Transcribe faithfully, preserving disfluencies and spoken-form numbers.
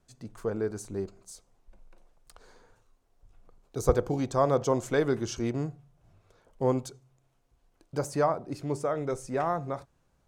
die Quelle des Lebens. Das hat der Puritaner John Flavel geschrieben. Und das Jahr, ich muss sagen, das Jahr nach